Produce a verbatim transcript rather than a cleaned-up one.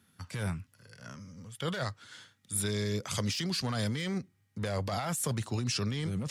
כן. אז אתה יודע, זה חמישים ושמונה ימים, ב-ארבעה עשר ביקורים שונים.